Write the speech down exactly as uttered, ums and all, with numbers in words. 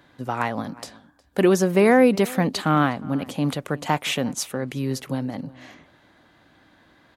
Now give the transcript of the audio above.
violent. But it was a very different time when it came to protections for abused women.